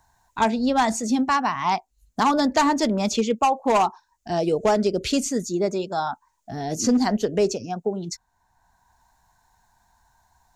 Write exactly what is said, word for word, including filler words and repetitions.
二十一万四千八百。然后呢，当然这里面其实包括呃有关这个批次级的这个呃生产准备检验供应。